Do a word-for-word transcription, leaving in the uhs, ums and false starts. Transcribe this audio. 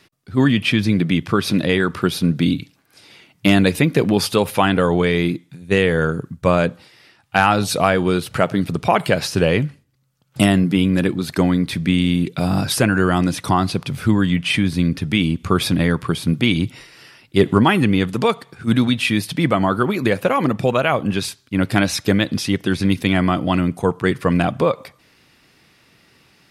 who are you choosing to be, person A or person B? And I think that we'll still find our way there. But as I was prepping for the podcast today, and being that it was going to be uh, centered around this concept of who are you choosing to be, person A or person B, it reminded me of the book, Who Do We Choose to Be by Margaret Wheatley. I thought, oh, I'm going to pull that out and just, you know, kind of skim it and see if there's anything I might want to incorporate from that book.